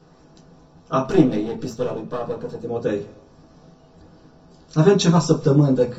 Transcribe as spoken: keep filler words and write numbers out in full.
a primei epistola lui Pavel către Timotei. Avem ceva săptămâni de